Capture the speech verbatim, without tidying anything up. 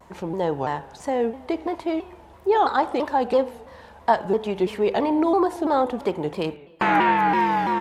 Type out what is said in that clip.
from nowhere. So dignity, yeah, I think I give uh, the judiciary an enormous amount of dignity.